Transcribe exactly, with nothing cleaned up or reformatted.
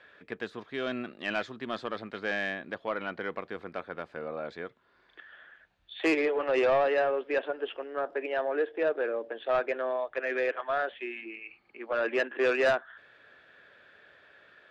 que te surgió en, en las últimas horas antes de, de jugar en el anterior partido frente al Getafe, ¿verdad, Asier? Sí, bueno, llevaba ya dos días antes con una pequeña molestia, pero pensaba que no que no iba a ir a más y, y bueno, el día anterior ya